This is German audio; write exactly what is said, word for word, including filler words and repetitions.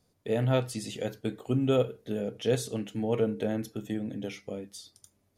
Bernhard sieht sich als Begründer der Jazz- und Modern-Dance-Bewegung in der Schweiz.